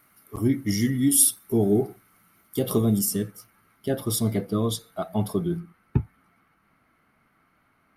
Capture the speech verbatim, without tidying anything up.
Rue Julius Orault, quatre-vingt-dix-sept, quatre cent quatorze à Entre-Deux